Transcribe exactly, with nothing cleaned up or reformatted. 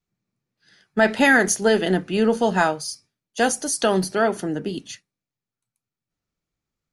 My parents live in a beautiful house, just a stone's throw from the beach.